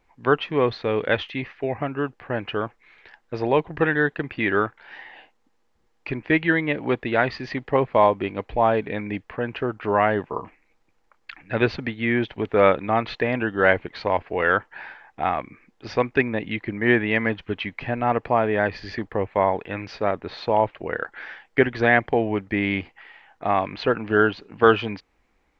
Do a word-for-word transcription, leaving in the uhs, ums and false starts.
Virtuoso S G four hundred printer as a local printer computer, configuring it with the I C C profile being applied in the printer driver. Now this will be used with a non-standard graphics software, um, something that you can mirror the image, but you cannot apply the I C C profile inside the software. A good example would be um, certain vers versions